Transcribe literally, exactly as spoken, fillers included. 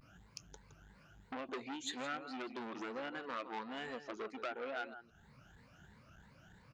ما به هیچ رمز یا دور زدن موانع حفاظتی برای